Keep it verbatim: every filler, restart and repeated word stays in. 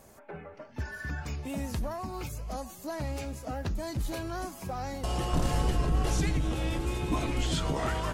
These roads of flames are catching a fight.